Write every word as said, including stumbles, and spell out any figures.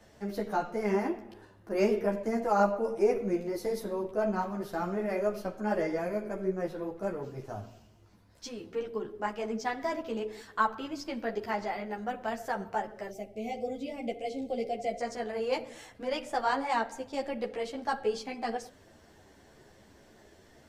जब से खाते हैं, परहेज करते हैं, तो आपको एक महीने से इस रोग का नाम सामने रहेगा, सपना रह जाएगा कभी मैं इस रोग का रोगी था। जी बिल्कुल। बाकी अधिक जानकारी के लिए आप टीवी स्क्रीन पर दिखाए जा रहे नंबर पर संपर्क कर सकते हैं। गुरुजी, यहाँ डिप्रेशन को लेकर चर्चा चल रही है, मेरा एक सवाल है आपसे कि अगर डिप्रेशन का पेशेंट अगर